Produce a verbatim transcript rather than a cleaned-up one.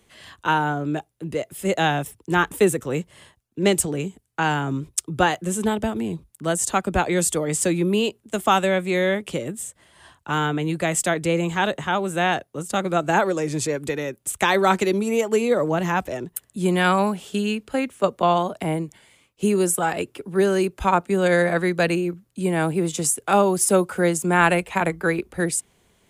um, uh, not physically, mentally. Um, but this is not about me. Let's talk about your story. So you meet the father of your kids, um, and you guys start dating. How did, how was that? Let's talk about that relationship. Did it skyrocket immediately, or what happened? You know, he played football, and he was like really popular. Everybody, you know, he was just, oh, so charismatic, had a great person.